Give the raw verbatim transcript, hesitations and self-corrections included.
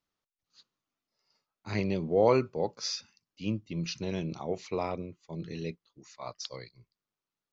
Eine Wallbox dient dem schnellen Aufladen von Elektrofahrzeugen.